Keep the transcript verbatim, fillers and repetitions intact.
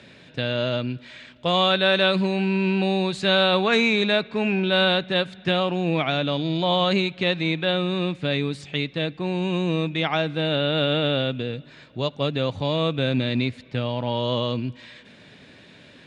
قال لهم موسى ويلكم لا تفتروا على الله كذبا فيسحتكم بعذاب وقد خاب من افترى.